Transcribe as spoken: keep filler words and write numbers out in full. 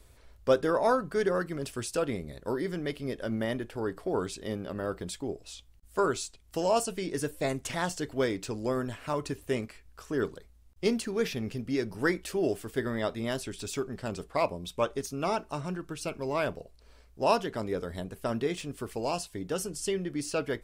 But there are good arguments for studying it, or even making it a mandatory course in American schools. First, philosophy is a fantastic way to learn how to think clearly. Intuition can be a great tool for figuring out the answers to certain kinds of problems, but it's not one hundred percent reliable. Logic, on the other hand, the foundation for philosophy, doesn't seem to be subject